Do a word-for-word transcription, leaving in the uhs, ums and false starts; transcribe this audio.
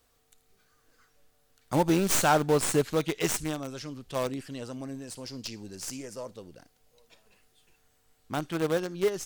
اما به این سرباز سفلا که اسمی هم ازشون تو تاریخ نیست، اصلا ما نمیدونیم اسمشون چی بوده، سی هزار تا بودن. من تو روایتم یه